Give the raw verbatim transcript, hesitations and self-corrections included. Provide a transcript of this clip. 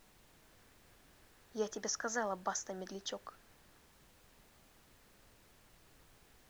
я тебе сказала баста медлячок